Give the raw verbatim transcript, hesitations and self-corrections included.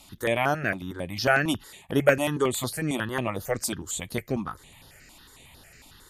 Teheran, Ali Larijani, ribadendo il sostegno iraniano alle forze russe che combattono.